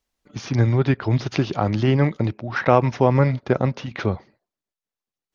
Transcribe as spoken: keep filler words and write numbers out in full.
ist ihnen nur die grundsätzliche Anlehnung an die Buchstabenformen der Antiqua.